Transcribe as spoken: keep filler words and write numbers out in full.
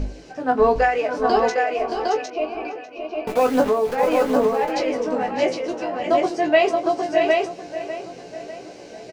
на България, на България, на България, много семейство, много семейство.